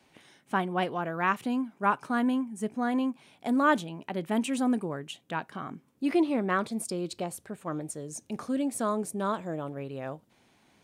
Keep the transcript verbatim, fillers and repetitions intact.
Find whitewater rafting, rock climbing, ziplining, and lodging at adventures on the gorge dot com. You can hear Mountain Stage guest performances, including songs not heard on radio,